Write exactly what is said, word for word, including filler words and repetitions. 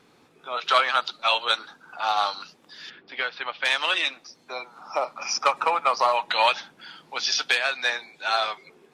I was driving home to Melbourne um, to go see my family, and then I got called, and I was like, oh, God, what's this about? And then um,